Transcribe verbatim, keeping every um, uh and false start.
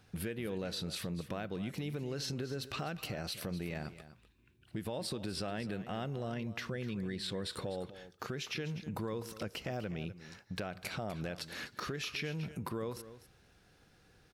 video lessons from the Bible. You can even listen to this podcast from the app. We've also designed an online training resource called Christian Growth Academy dot com. That's Christian Growth